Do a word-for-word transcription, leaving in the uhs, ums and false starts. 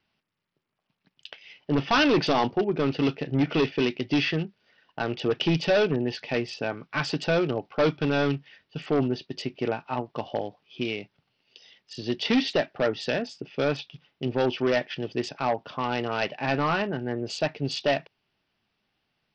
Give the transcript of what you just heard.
In the final example, we're going to look at nucleophilic addition um, to a ketone, in this case um, acetone or propanone, to form this particular alcohol here. This is a two-step process. The first involves reaction of this alkynide anion, and then the second step